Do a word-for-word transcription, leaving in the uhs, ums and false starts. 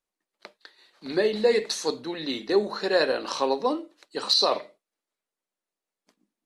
Ma yella yeṭṭef-d ulli d awkraren xelḍen, yexser.